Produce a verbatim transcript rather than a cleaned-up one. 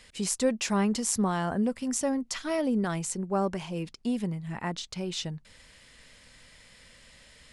She stood trying to smile and looking so entirely nice and well-behaved even in her agitation.